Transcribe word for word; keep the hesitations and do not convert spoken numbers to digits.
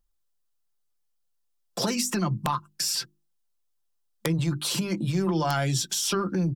placed in a box and you can't utilize certain